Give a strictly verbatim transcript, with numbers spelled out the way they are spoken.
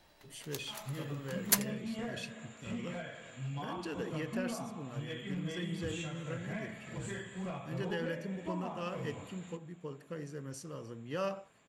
süreç yapılıverdi ya işte eşit miktarda. Bence de yetersiz bunlar. Yani günümüzde yüz elli bin lira nedir ki? Bence devletin bu konuda daha etkin bir politika izlemesi lazım. Ya